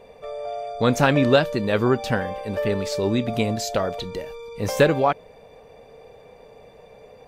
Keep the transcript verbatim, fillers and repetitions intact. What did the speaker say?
One time he left and never returned, and the family slowly began to starve to death. Instead of watching